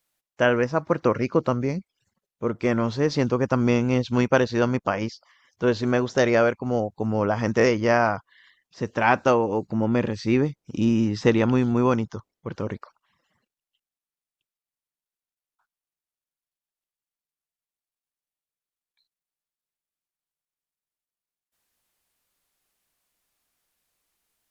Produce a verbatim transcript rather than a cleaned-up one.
Tal vez a Puerto Rico también, porque no sé, siento que también es muy parecido a mi país. Entonces sí me gustaría ver cómo, cómo la gente de ella se trata o, o cómo me recibe y sería muy, muy bonito Puerto Rico.